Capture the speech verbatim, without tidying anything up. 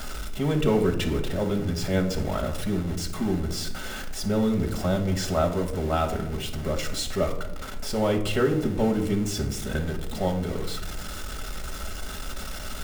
He went over to it, held it in his hands a while, feeling its coolness, smelling the clammy slaver of the lather in which the brush was struck. So I carried the boat of incense then at Clongowes.